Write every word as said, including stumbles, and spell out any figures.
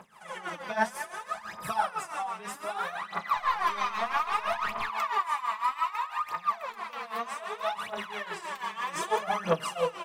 The best cause on this planet. So we got five years. It's so hard.